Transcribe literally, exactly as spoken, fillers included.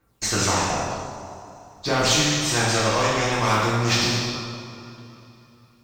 جمشید زمزمه‌هایی بین مردم می‌شنید.